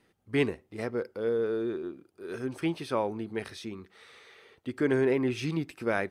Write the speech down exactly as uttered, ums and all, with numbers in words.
binnen. Die hebben uh, hun vriendjes al niet meer gezien. Die kunnen hun energie niet kwijt.